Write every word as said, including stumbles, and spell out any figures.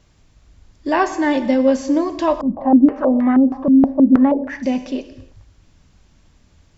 Last night there was no talk of targets or milestones for the next decade.